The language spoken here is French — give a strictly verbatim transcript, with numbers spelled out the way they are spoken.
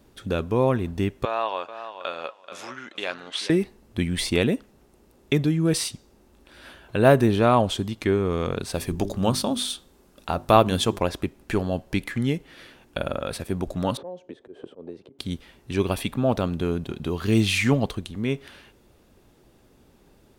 Tout d'abord, les départs euh, voulus et annoncés de U C L A et de U S C. Là déjà, on se dit que euh, ça fait beaucoup moins sens, à part bien sûr pour l'aspect purement pécunier, euh, ça fait beaucoup moins sens puisque ce sont des équipes qui, géographiquement, en termes de, de, de région, entre guillemets,